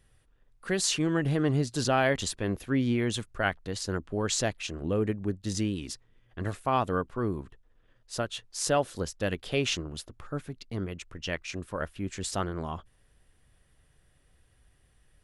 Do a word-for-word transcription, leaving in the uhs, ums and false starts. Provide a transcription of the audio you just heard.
Chris humored him in his desire to spend three years of practice in a poor section loaded with disease, and her father approved. Such selfless dedication was the perfect image projection for a future son-in-law.